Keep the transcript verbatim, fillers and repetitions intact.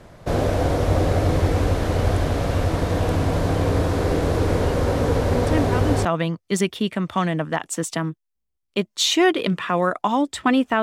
Real-time problem solving is a key component of that system. It should empower all twenty thousand